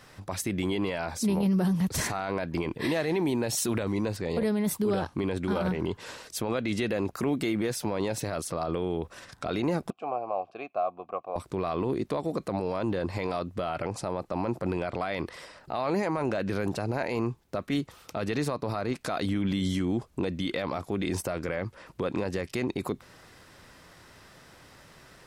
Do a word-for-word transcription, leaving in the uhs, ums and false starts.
Pasti dingin ya. Dingin banget. Sangat dingin. Ini hari ini minus, udah minus kayaknya. Udah minus dua. Udah minus dua uh-huh. hari ini. Semoga D J dan kru K B S semuanya sehat selalu. Kali ini aku cuma mau cerita, beberapa waktu lalu itu aku ketemuan dan hangout bareng sama teman pendengar lain. Awalnya emang gak direncanain, tapi uh, jadi suatu hari Kak Yuli Yu nge-D M aku di Instagram buat ngajakin ikut